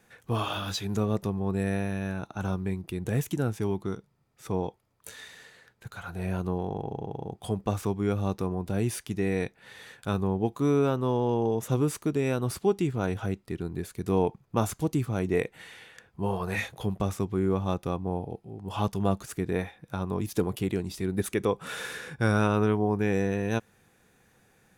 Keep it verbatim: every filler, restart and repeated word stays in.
わあ、シンドバッドもね、アラン・メンケン大好きなんですよ、僕。そう。だからね、あの、コンパス・オブ・ユア・ハートも大好きで、あの、僕、あの、サブスクで、あの、Spotify 入ってるんですけど、まあ、Spotify でもうね、コンパス・オブ・ユア・ハートはもう、もうハートマークつけて、あの、いつでも消えるようにしてるんですけど、あの、もうね、